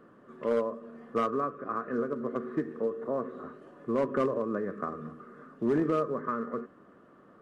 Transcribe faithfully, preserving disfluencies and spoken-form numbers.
oo laablaabka ah in laga baxo sid oo toos ah loo galo oo la yaqaano weliba waxaan